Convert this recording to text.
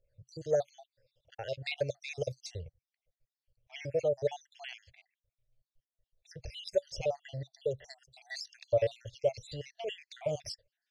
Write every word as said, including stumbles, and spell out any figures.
you love him. I made him a deal of two. We're going to role play with me. So please don't tell me you feel comfortable in this way or try to see how you task